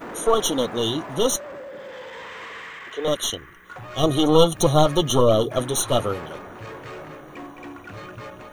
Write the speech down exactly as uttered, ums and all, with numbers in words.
Fortunately, this connection, and he lived to have the joy of discovering it.